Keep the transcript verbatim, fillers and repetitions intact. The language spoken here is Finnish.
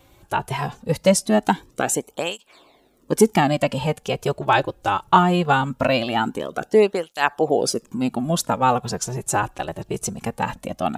tai tehdä yhteistyötä, tai sitten ei. Mutta sitten käy niitäkin hetkiä, että joku vaikuttaa aivan briljantilta tyypiltä ja puhuu sitten niinku mustavalkoiseksi, ja sitten sä ajattelet, että vitsi mikä tähti, että on